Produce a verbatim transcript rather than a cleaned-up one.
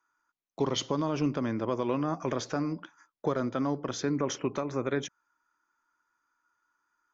Correspon a l'Ajuntament de Badalona el restant quaranta-nou per cent dels totals de drets jurídics.